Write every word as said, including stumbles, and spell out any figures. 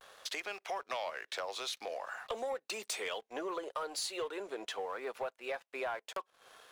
Stephen Portnoy tells us more. A more detailed, newly unsealed inventory of what the F B I took